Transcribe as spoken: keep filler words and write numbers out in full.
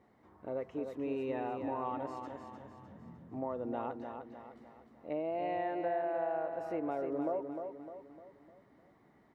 Uh, that keeps me uh, more honest, more than not. And uh, let's see, my remote